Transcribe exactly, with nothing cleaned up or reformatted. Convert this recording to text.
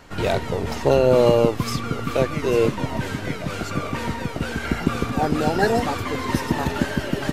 Yakon clubs, effective. On mill metal?